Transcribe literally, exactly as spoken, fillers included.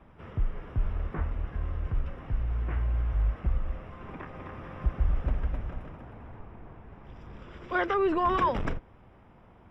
Where I thought we was going home.